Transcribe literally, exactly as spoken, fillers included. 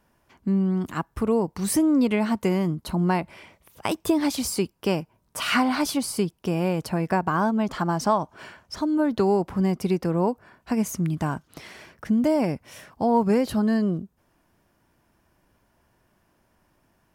음, 앞으로 무슨 일을 하든 정말 파이팅 하실 수 있게, 잘 하실 수 있게 저희가 마음을 담아서 선물도 보내드리도록 하겠습니다. 근데 어, 왜 저는